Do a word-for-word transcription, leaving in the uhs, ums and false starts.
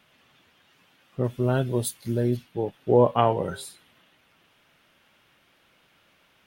Her flight was delayed for four hours.